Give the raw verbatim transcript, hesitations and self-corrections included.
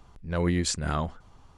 No use now.